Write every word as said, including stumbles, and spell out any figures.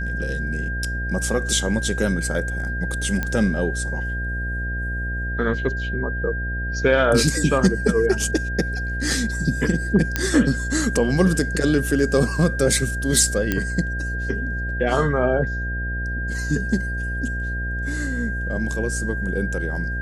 لاني ما اتفرجتش على الماتش كامل ساعتها، يعني ما كنتش مهتم قوي صراحه. انا ما شفتش الماتش بس هي شهرت قوي يعني. طب امال بتتكلم في ليه؟ طب انت ما شفتوش؟ طيب يا عم يا عم خلاص سيبك من الانتر يا عم.